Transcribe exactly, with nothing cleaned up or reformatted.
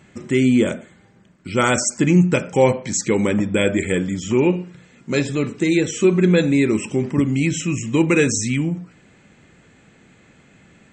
norteia já as trinta COPs que a humanidade realizou, mas norteia sobremaneira os compromissos do Brasil